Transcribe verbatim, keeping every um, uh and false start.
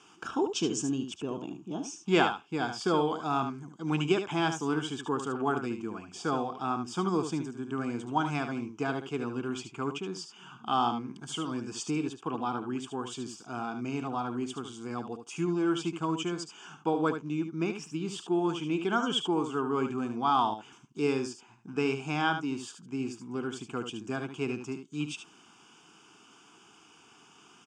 coaches in each building, yes? Yeah, yeah. So um, when you get past the literacy scores, so what are they doing? So um, some of those things that they're doing is, one, having dedicated literacy coaches. Um, certainly the state has put a lot of resources, uh, made a lot of resources available to literacy coaches. But what makes these schools unique, and other schools that are really doing well, is they have these these literacy coaches dedicated to each